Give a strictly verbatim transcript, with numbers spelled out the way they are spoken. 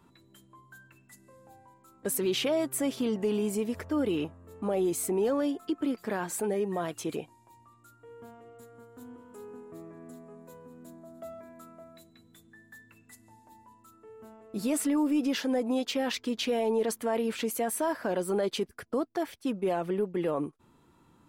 Посвящается Хильделизе Виктории, моей смелой и прекрасной матери. Если увидишь на дне чашки чая не растворившийся сахар, значит, кто-то в тебя влюблен.